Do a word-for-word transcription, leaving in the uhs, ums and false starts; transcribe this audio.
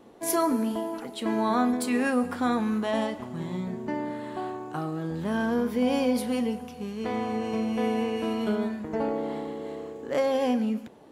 Told me that you want to come back when our love is really king. Let me